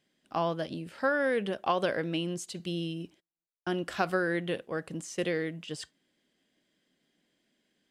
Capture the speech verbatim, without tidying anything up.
all that you've heard, all that remains to be uncovered or considered, just